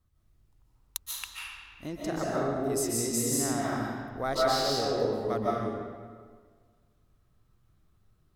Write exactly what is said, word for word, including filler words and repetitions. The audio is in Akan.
Ntaaboo esinesin a wɔahyehyɛ wɔ ɔboba do.